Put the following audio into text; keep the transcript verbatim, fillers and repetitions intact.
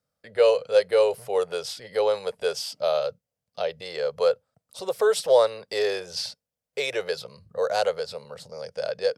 go that go for this, go in with this uh, idea. But so the first one is atavism or atavism or something like that. Yeah,